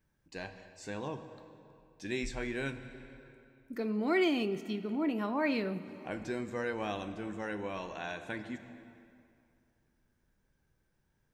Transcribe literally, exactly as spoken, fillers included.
Say hello. Denise, how you doing? Good morning, Steve. Good morning. How are you? I'm doing very well. I'm doing very well. Uh, thank you.